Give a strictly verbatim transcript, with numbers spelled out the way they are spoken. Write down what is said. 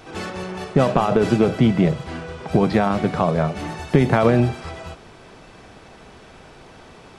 要拔的这个地点，国家的考量，对台湾